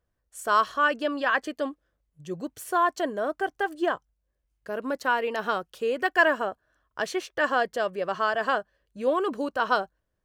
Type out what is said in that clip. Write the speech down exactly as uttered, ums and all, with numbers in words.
साहाय्यं याचितुं जुगुप्सा च न कर्तव्या। कर्मचारिणः खेदकरः, अशिष्टः च व्यवहारः योऽनुभूतः।